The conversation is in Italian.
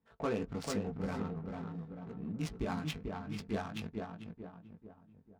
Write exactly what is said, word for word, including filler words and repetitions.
Qual è il prossimo brano? brano, brano? Dispiace, dispiace, dispiace, dispiace, dispiace.